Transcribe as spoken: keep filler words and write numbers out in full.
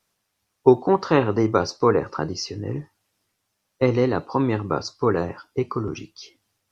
Au contraire des bases polaires traditionnelles, elle est la première base polaire écologique.